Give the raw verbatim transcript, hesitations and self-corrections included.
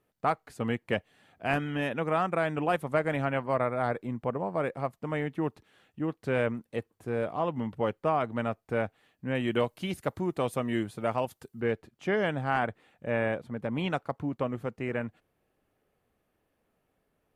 Tack så mycket. Um, några andra än Life of Agony har jag varit här in på. De har, varit, haft, de har ju inte gjort, gjort um, ett uh, album på ett tag, men att uh, nu är ju då Keith Caputo som ju sådär halvt böt kön här, uh, som heter Mina Caputo nu för tiden.